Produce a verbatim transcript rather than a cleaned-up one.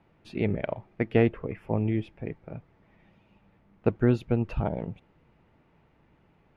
email, a gateway for newspaper, the Brisbane Times.